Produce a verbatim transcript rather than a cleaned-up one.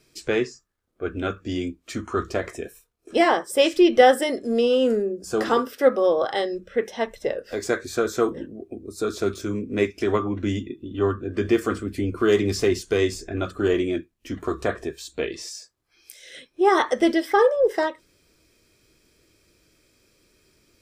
space, but not being too protective. Yeah, safety doesn't mean so, comfortable and protective. Exactly. So, so, so, so to make clear, what would be your the difference between creating a safe space and not creating a too protective space? Yeah, the defining factor